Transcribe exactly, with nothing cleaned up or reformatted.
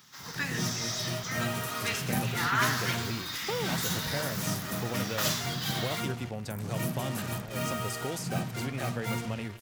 Also, her parents were one of the wealthier people in town who helped fund some of the school stuff because we didn't have very much money